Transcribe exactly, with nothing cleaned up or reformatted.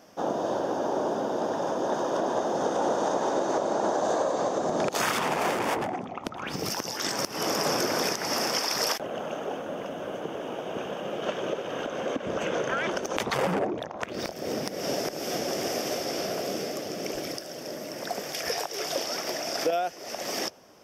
Да.